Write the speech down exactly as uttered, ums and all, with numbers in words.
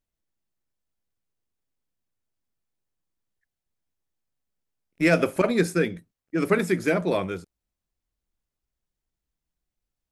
Yeah, the funniest thing, yeah, the funniest example on this